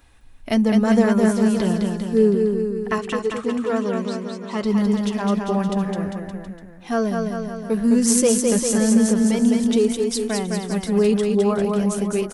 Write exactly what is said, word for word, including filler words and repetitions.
And their mother was Leda, who, after the twin brothers, had another child born to her, Helen, for whose sake the sons of many of Jason's friends were to wage war against the great